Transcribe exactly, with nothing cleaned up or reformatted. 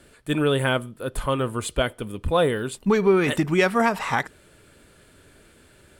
didn't really have a ton of respect of the players. Wait, wait, wait. And, did we ever have hack?